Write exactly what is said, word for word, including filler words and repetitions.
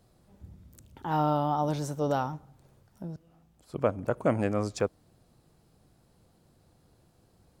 Uh, ale že sa to dá. Super, ďakujem hneď na začiatku.